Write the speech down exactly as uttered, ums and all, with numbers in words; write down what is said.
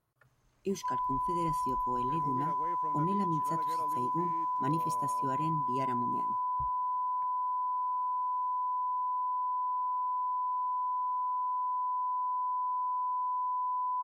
Euskal Konfederazioko eleduna honela mintzatu zitzaigun manifestazioaren biharamunean.